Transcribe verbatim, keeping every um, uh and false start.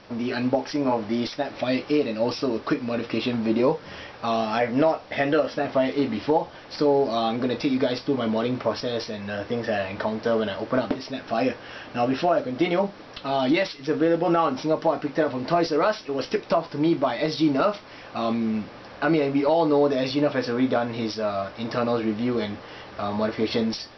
the unboxing of the Snapfire eight and also a quick modification video. Uh, I've not handled a Snapfire eight before, so uh, I'm going to take you guys through my modding process and uh, things that I encounter when I open up this Snapfire. Now before I continue, uh, yes, it's available now in Singapore. I picked it up from Toys R Us. It was tipped off to me by S G Nerf. Um, I mean, we all know that S G Nerf has already done his uh, internals review and uh, modifications